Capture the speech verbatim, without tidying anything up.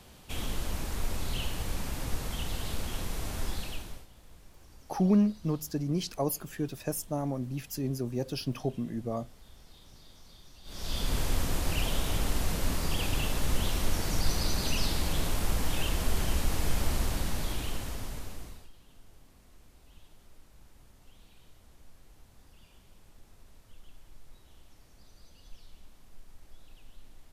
Kuhn nutzte die nicht ausgeführte Festnahme und lief zu den sowjetischen Truppen über.